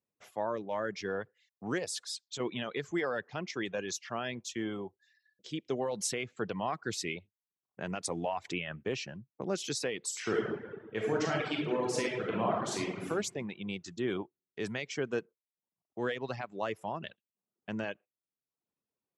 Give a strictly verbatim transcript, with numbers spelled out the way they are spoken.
far larger risks. So, you know, if we are a country that is trying to keep the world safe for democracy, and that's a lofty ambition, but let's just say it's true. If we're trying to keep the world safe for democracy, the first thing that you need to do is make sure that we're able to have life on it, and that